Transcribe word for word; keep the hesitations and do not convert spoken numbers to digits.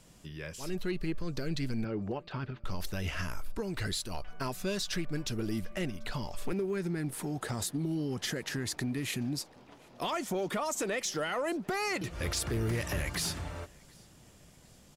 Yes. One in three people don't even know what type of cough they have. Bronchostop, our first treatment to relieve any cough. When the weathermen forecast more treacherous conditions, I forecast an extra hour in bed! Xperia X.